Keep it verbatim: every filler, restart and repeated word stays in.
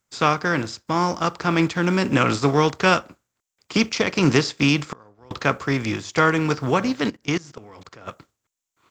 soccer and a small upcoming tournament known as the World Cup. Keep checking this feed for our World Cup previews, starting with what even is the World Cup?